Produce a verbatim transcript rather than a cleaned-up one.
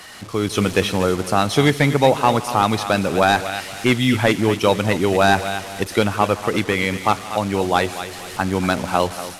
include some additional overtime. So if you think about how much time we spend at work, if you hate your job and hate your work, it's going to have a pretty big impact on your life and your mental health.